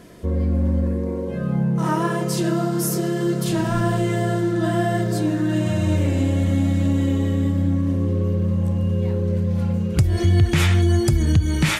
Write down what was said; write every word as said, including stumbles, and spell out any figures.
I chose to try and let you in.